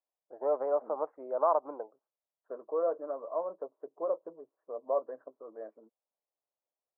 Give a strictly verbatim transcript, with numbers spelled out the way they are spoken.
اثنين وأربعين اصلا مرفي انا اقرب منك في الكوره اتنين وأربعين. اه انت في الكوره بتلبس أربعة وأربعين خمسة وأربعين عشان